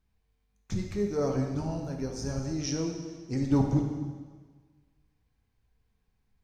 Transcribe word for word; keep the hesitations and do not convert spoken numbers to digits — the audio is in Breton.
Kliket eur unan hag ur servijoù evit ho bout.